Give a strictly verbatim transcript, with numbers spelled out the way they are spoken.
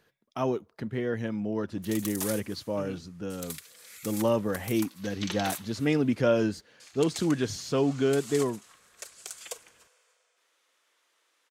I would compare him more to J J Redick as far as the the love or hate that he got, just mainly because those two were just so good. They were